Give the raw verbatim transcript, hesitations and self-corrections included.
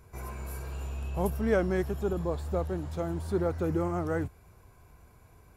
Hopefully I make it to the bus stop in time so that I don't arrive